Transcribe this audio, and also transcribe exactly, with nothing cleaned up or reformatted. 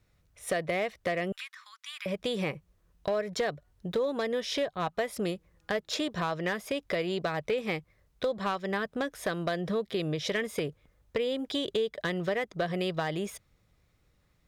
सदैव तरंगित होती रहती हैं, और जब दो मनुष्य आपस में अच्छी भावना से करीब आते हैं, तो भावनात्मक संबंधों के मिश्रण से प्रेम की एक अनवरत बहने वाली